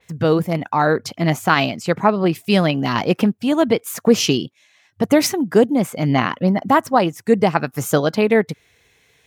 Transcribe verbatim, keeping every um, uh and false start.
both an art and a science. You're probably feeling that. It can feel a bit squishy, but there's some goodness in that. I mean, that's why it's good to have a facilitator to